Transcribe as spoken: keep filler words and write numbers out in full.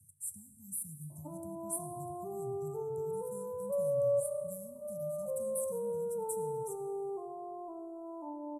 Start by saving thirty-three percent with Prime and all data, fuel, and candies. Then get a fifteen stem budget tools.